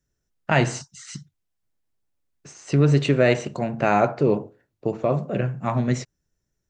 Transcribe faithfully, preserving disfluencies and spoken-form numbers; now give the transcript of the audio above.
Ah, e se, se, se você tiver esse contato, por favor, arruma esse.